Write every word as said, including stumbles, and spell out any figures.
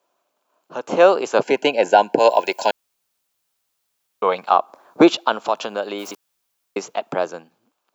Her tale is a fitting example of the con growing up, which unfortunately is at present.